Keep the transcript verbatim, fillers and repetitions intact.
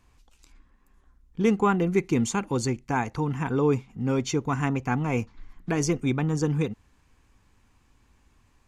Liên quan đến việc kiểm soát ổ dịch tại thôn Hạ Lôi, nơi chưa qua hai mươi tám ngày, đại diện Ủy ban Nhân dân huyện